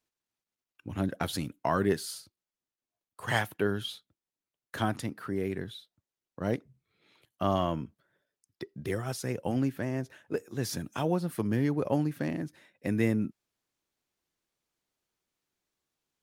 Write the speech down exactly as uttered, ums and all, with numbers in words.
one hundred I've seen artists, crafters, content creators, right? Um, d- dare I say OnlyFans? Li- listen, I wasn't familiar with OnlyFans, and then